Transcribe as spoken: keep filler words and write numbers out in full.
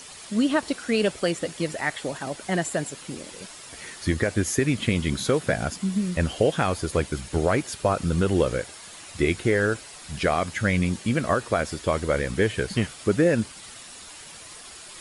We have to create a place that gives actual help and a sense of community. So you've got this city changing so fast, mm-hmm. and Hull House is like this bright spot in the middle of it. Daycare, job training, even art classes talk about ambitious. Yeah. But then